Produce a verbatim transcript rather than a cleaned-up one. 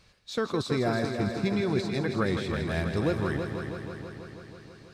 Circle C I's continuous integration and delivery.